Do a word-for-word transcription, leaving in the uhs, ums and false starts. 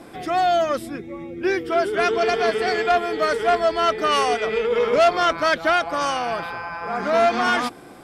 Josi, lijosi lakho labaseli babengasongo makhala. Lo makhathakhatha. Lo